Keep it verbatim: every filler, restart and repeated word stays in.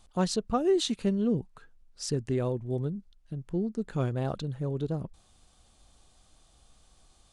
"I suppose you can look," said the old woman, and pulled the comb out and held it up.